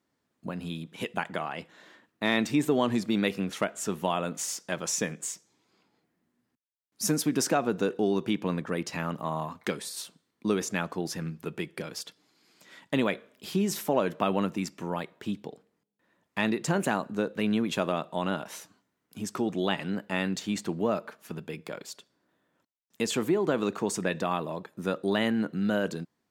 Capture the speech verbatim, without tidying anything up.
when he hit that guy. And he's the one who's been making threats of violence ever since. Since we've discovered that all the people in the Grey Town are ghosts, Lewis now calls him the Big Ghost. Anyway, he's followed by one of these bright people. And it turns out that they knew each other on Earth. He's called Len, and he used to work for the Big Ghost. It's revealed over the course of their dialogue that Len murdered